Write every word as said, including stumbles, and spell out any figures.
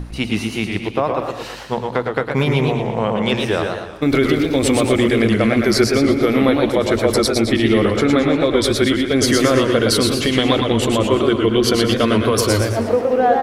десяти депутатов, ну, как, как минимum, nельзя. Între timp, consumatorii de medicamente se plâng că nu mai pot face față scumpirilor. Cel mai mult au de suferit pensionarii, care sunt cei mai mari consumatori de produse medicamentoase.